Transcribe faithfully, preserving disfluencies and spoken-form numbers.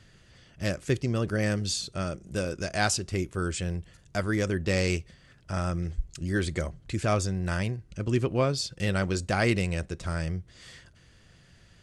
At fifty milligrams, uh, the, the acetate version, every other day, um, years ago, two thousand nine, I believe it was. And I was dieting at the time.